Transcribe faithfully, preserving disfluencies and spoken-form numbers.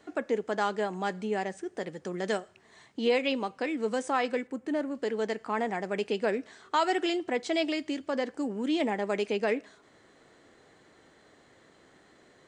பட்டிருப்பதாக மத்திய அரசு தெரிவித்துள்ளது. ஏழை மக்கள், விவசாயிகள் புத்துணர்வு பெறுவதற்கான நடவடிக்கைகள், அவர்களின் பிரச்சினைகளை தீர்ப்பதற்கு உரிய நடவடிக்கைகள்